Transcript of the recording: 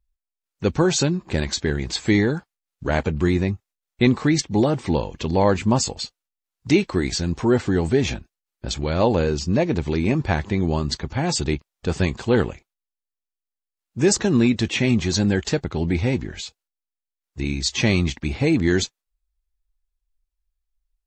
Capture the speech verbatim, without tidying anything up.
The person can experience fear, rapid breathing, increased blood flow to large muscles, decrease in peripheral vision, as well as negatively impacting one's capacity to think clearly. This can lead to changes in their typical behaviors. These changed behaviors